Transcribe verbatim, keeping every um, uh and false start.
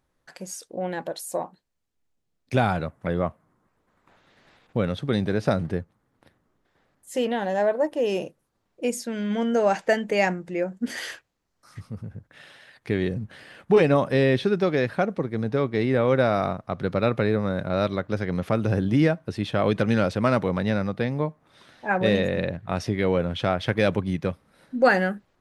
que es una persona. Claro, ahí va. Bueno, súper interesante. Sí, no, la verdad que es un mundo bastante amplio. Qué bien. Bueno, eh, yo te tengo que dejar porque me tengo que ir ahora a preparar para irme a dar la clase que me falta del día. Así ya hoy termino la semana porque mañana no tengo. Ah, buenísimo. Eh, así que bueno, ya, ya queda poquito. Bueno.